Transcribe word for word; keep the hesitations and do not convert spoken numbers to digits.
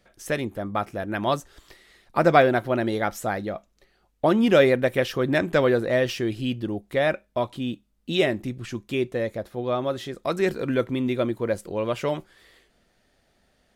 Szerintem Butler nem az. Adebayonak van-e még upside-ja? Annyira érdekes, hogy nem te vagy az első Heat drukker, aki ilyen típusú kételyeket fogalmaz, és azért örülök mindig, amikor ezt olvasom,